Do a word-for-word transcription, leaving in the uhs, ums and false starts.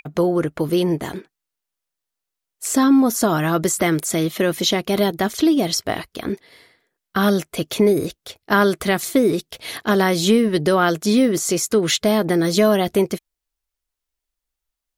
bor på vinden. Sam och Sara har bestämt sig för att försöka rädda fler spöken. All teknik, all trafik, alla ljud och allt ljus i storstäderna gör att det inte